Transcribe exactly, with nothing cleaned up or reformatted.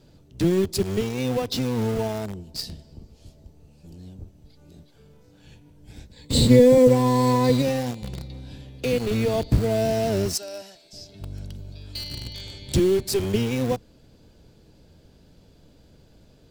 Do to me what you want. Here I am in your presence. Do to me what